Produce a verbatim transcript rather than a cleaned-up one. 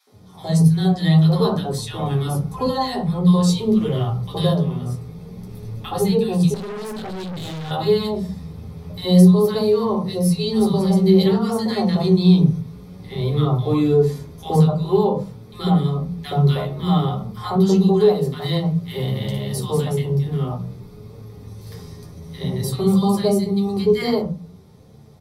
本質なんじゃないかと私は思います。これがね、本当シンプルなことだと思います。安倍政権を引き継ぎますために、安倍、えー、総裁を、えー、次の総裁選で選ばせないために、えー、今こういう工作を今の段階、まあ半年後ぐらいですかね、えー、総裁選っていうのは、えー、その総裁選に向けて